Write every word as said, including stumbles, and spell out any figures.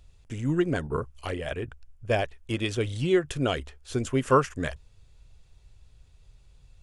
Do you remember, I added, that it is a year tonight since we first met?